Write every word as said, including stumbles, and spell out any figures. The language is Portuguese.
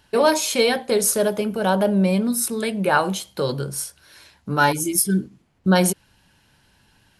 Eu achei a terceira temporada menos legal de todas. Mas isso, mas